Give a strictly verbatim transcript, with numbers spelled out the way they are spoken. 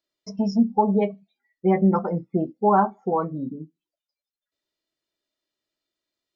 aus diesem Projekt werden noch im Februar vorliegen.